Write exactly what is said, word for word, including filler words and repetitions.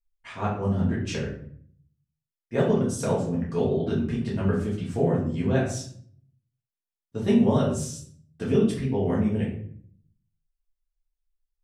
Hot one hundred chart. The album itself went gold and peaked at number fifty-four in the U S. The thing was, the Village People weren't even